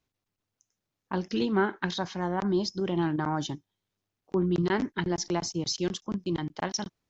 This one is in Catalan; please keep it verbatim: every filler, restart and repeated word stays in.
El clima es refredà més durant el Neogen, culminant en les glaciacions continentals al Cretaci.